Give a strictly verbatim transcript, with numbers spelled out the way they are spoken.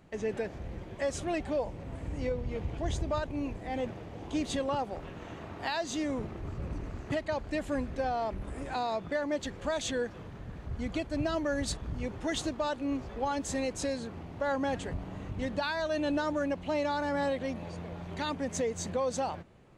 Is it? It's really cool. You you push the button and it keeps you level. As you pick up different uh, uh, barometric pressure, you get the numbers. You push the button once and it says barometric. You dial in a number and the plane automatically compensates, goes up.